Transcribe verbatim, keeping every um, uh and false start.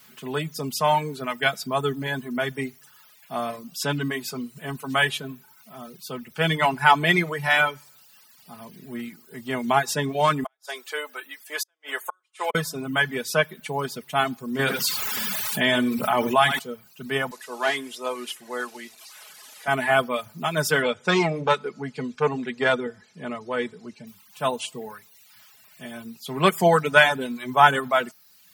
to lead some songs, and I've got some other men who may be uh, sending me some information. Uh, so depending on how many we have, uh, we again we might sing one, you might sing two, but if you send me your first choice and then maybe a second choice if time permits, and I would like to, to be able to arrange those to where we kind of have a, not necessarily a theme, but that we can put them together in a way that we can tell a story. And so we look forward to that and invite everybody to